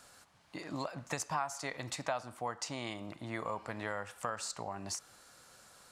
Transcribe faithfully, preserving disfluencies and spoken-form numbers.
This past year, in two thousand fourteen, you opened your first store in this.